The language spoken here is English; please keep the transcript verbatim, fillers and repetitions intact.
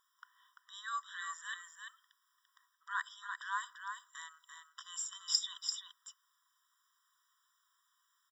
Beo Crescent, Bright Hill Drive, and, and Casey Street.